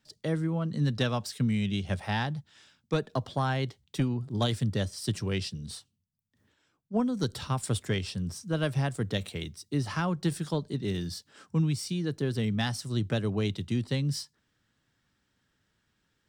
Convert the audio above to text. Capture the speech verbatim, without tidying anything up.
everyone in the DevOps community have had, but applied to life and death situations. One of the top frustrations that I've had for decades is how difficult it is when we see that there's a massively better way to do things,